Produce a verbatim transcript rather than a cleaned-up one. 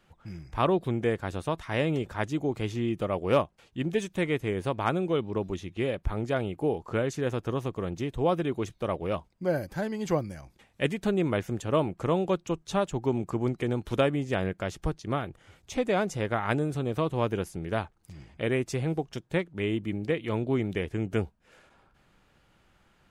음. 바로 군대에 가셔서 다행히 가지고 계시더라고요. 임대주택에 대해서 많은 걸 물어보시기에 방장이고 그 알실에서 들어서 그런지 도와드리고 싶더라고요. 네, 타이밍이 좋았네요. 에디터님 말씀처럼 그런 것조차 조금 그분께는 부담이지 않을까 싶었지만 최대한 제가 아는 선에서 도와드렸습니다. 음. 엘에이치 행복주택, 매입임대, 영구임대 등등.